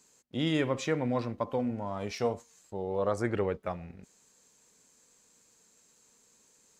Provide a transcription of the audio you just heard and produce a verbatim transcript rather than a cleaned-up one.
И вообще мы можем потом еще разыгрывать там